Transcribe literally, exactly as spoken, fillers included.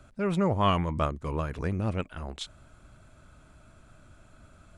There was no harm about Golightly, not an ounce.